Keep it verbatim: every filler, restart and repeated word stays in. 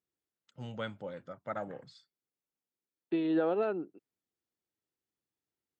un buen poeta para vos? Y la verdad,